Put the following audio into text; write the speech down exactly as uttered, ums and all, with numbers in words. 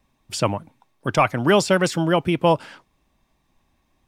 someone. We're talking real service from real people.